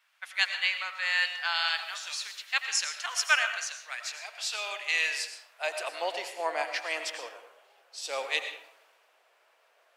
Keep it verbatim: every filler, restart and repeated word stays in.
I forgot the name of it. Uh, no, switch. Episode. Tell us about Episode. Right. So Episode is uh, it's a multi-format transcoder. So it